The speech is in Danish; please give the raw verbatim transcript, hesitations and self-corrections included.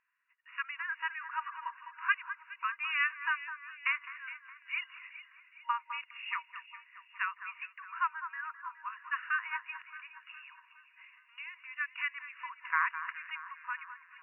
Som I ved, så er vi jo kommet over på Polly, og det er som altid vildt og vildt sjovt. Så hvis ikke du kommer med over, så har jeg en lille gave. Nye lytter kan nemlig få en gratis kylling på Polly.